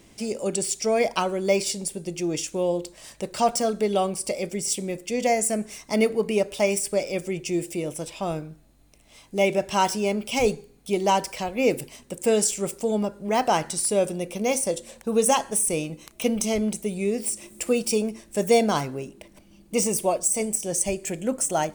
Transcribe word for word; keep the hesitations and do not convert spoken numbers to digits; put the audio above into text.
or destroy our relations with the Jewish world. The Kotel belongs to every stream of Judaism, and it will be a place where every Jew feels at home. Labour Party M K Gilad Kariv, the first Reform rabbi to serve in the Knesset, who was at the scene, condemned the youths, tweeting, "For them I weep." This is what senseless hatred looks like